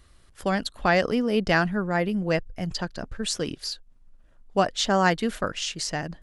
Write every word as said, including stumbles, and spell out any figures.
Florence quietly laid down her riding whip and tucked up her sleeves. "What shall I do first?" she said.